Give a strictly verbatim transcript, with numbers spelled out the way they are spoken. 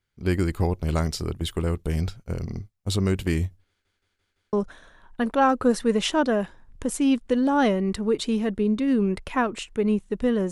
ligget i kortene i lang tid, at vi skulle lave et band. Um, og så mødte vi... And Glaucus with a shudder perceived the lion to which he had been doomed couched beneath the pillars.